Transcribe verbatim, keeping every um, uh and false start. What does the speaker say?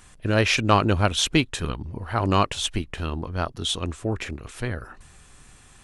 and I should not know how to speak to him or how not to speak to him about this unfortunate affair.